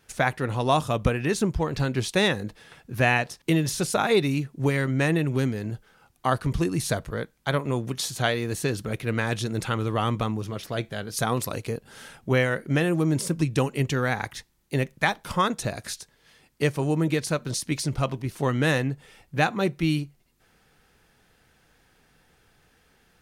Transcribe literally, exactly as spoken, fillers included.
factor in halacha, but it is important to understand that in a society where men and women are completely separate, I don't know which society this is, but I can imagine in the time of the Rambam was much like that. It sounds like it, where men and women simply don't interact. In a, that context, if a woman gets up and speaks in public before men, that might be